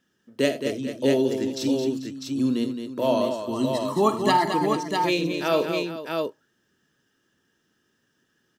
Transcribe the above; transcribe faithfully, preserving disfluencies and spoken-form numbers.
that that he owes the G Unit boss, whose court documents came out.